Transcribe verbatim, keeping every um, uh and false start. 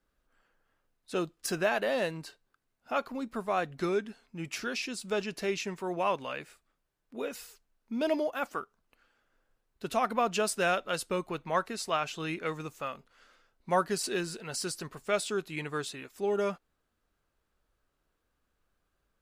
So to that end, how can we provide good, nutritious vegetation for wildlife with minimal effort? To talk about just that, I spoke with Marcus Lashley over the phone. Marcus is an assistant professor at the University of Florida.